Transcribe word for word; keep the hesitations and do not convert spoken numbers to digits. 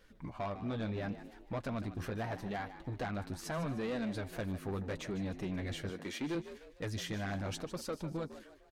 ha nagyon ilyen matematikus vagy, lehet, hogy át, utána tudsz számolni, de jellemzően felül fogod becsülni a tényleges vezetési időt, ez is ilyen általános tapasztalatunk volt.